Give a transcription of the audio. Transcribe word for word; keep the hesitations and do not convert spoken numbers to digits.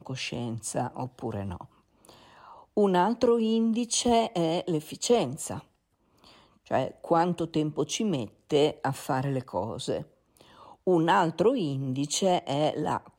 coscienza oppure no. Un altro indice è l'efficienza, cioè quanto tempo ci mette a fare le cose. Un altro indice è la